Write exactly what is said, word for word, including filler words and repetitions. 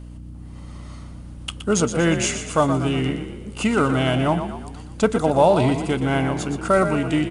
Here's a page from the Keyer manual, typical of all the Heathkit manuals, incredibly detailed.